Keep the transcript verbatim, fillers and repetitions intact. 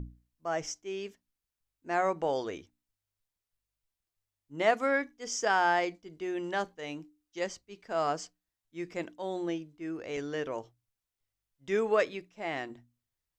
by Steve Maraboli. Never decide to do nothing just because you can only do a little. Do what you can.